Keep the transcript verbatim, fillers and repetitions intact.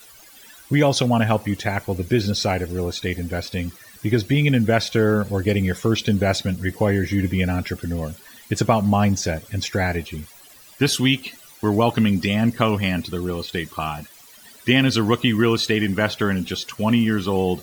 We also want to help you tackle the business side of real estate investing, because being an investor or getting your first investment requires you to be an entrepreneur. It's about mindset and strategy. This week, we're welcoming Dan Cohan to the Real Estate Pod. Dan is a rookie real estate investor and at just twenty years old,